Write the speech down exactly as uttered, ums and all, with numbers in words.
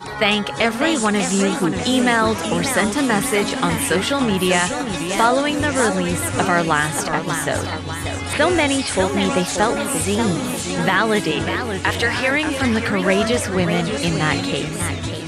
Thank every one of you who emailed or sent a message on social media following the release of our last episode. So many told me they felt seen, validated after hearing from the courageous women in that case.